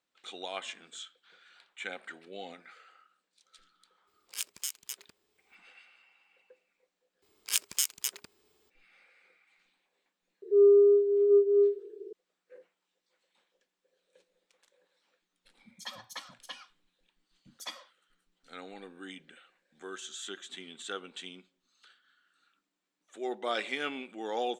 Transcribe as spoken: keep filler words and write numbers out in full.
Colossians chapter one. And I want to read verses sixteen and seventeen. For by him were all